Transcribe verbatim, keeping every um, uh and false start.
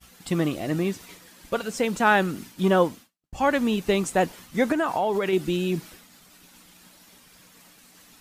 too many enemies. But at the same time, you know, part of me thinks that you're gonna already be